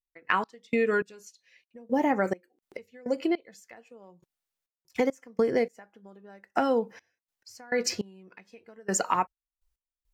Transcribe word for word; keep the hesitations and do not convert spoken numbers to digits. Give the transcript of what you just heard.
altitude or just, you know, whatever. Like if you're looking at your schedule, it is completely acceptable to be like, oh, sorry team, I can't go to this op